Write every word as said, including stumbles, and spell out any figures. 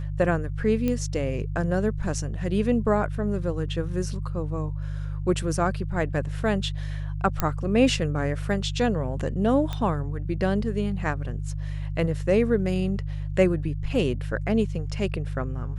that on the previous day another peasant had even brought from the village of Vyslkovo, which was occupied by the French, a proclamation by a French general that no harm would be done to the inhabitants, and if they remained they would be paid for anything taken from them